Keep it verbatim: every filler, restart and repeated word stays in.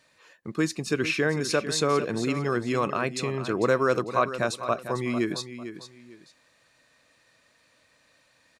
And please consider please sharing consider this episode and leaving a review on iTunes or whatever other podcast platform you use.